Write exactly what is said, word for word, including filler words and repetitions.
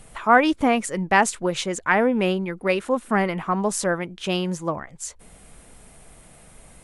Hearty thanks and best wishes. I remain your grateful friend and humble servant, James Lawrence.